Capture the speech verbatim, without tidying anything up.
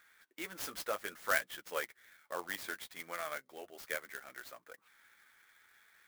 Even some stuff in French. It's like our research team went on a global scavenger hunt or something.